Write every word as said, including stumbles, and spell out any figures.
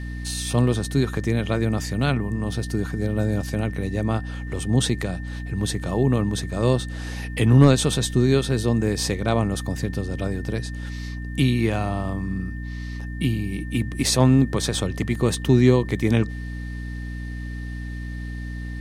son los estudios que tiene Radio Nacional, unos estudios que tiene Radio Nacional que le llama los Música, el Música uno, el Música dos. En uno de esos estudios es donde se graban los conciertos de Radio tres. Y, um, y, y, y son, pues eso, el típico estudio que tiene el